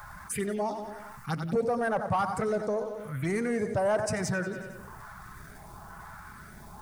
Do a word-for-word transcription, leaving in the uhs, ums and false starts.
Cinema అద్భుతమైన పాత్రలతో వేణు ఇది తయారు చేశాడు.